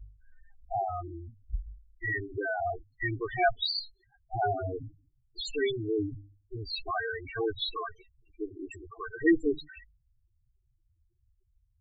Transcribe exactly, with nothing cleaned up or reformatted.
um, and, uh, and perhaps uh, strangely inspiring short story to the reader.